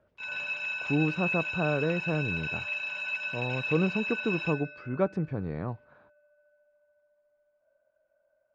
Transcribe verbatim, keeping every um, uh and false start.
구사사팔의 사연입니다. 어, 저는 성격도 급하고 불같은 편이에요.